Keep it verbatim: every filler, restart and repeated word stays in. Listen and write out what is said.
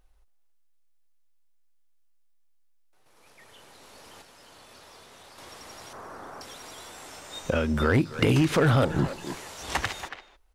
A great day for hunting.